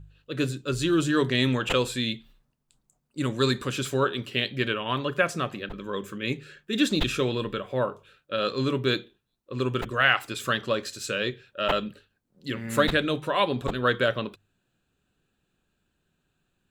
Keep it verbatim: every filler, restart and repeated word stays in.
like a, a zero zero game where Chelsea, you know, really pushes for it and can't get it on. Like, that's not the end of the road for me. They just need to show a little bit of heart, uh, a little bit, a little bit of graft, as Frank likes to say. Um, you know, mm. Frank had no problem putting it right back on the